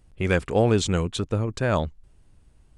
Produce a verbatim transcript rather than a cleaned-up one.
He left all his notes at the hotel.